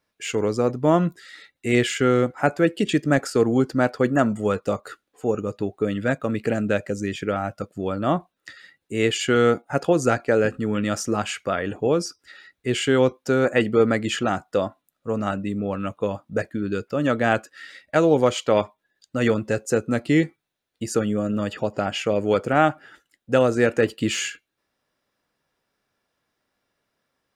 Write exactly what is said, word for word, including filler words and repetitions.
sorozatban, és hát ő egy kicsit megszorult, mert hogy nem voltak forgatókönyvek, amik rendelkezésre álltak volna, és hát hozzá kellett nyúlni a slush pile-hoz, és ő ott egyből meg is látta Ronald D. Moore-nak a beküldött anyagát, elolvasta, nagyon tetszett neki, iszonyúan nagy hatással volt rá, de azért egy kis